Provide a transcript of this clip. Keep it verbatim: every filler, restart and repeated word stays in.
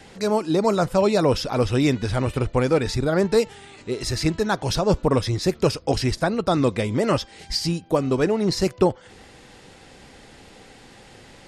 que hemos, le hemos lanzado hoy a los, a los oyentes, a nuestros ponedores, si realmente eh, se sienten acosados por los insectos o si están notando que hay menos, si cuando ven un insecto